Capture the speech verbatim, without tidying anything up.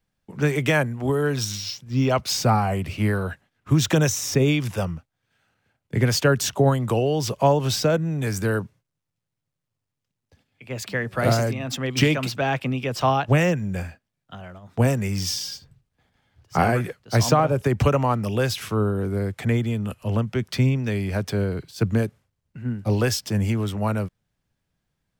Again, where's the upside here? Who's going to save them? They're going to start scoring goals all of a sudden? Is there... I guess Carey Price uh, is the answer. Maybe Jake, he comes back and he gets hot. When? I don't know. When? He's... December, I December. I saw that they put him on the list for the Canadian Olympic team. They had to submit mm-hmm. a list, and he was one of